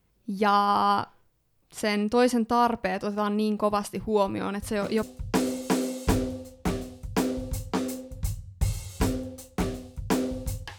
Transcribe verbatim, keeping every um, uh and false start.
ja sen toisen tarpeet otetaan niin kovasti huomioon, että se jo, jo